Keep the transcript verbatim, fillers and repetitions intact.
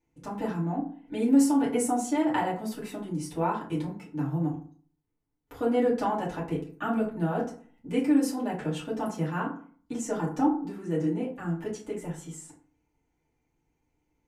tempérament, mais il me semble essentiel à la construction d'une histoire et donc d'un roman. Prenez le temps d'attraper un bloc-notes. Dès que le son de la cloche retentira, il sera temps de vous adonner à un petit exercice.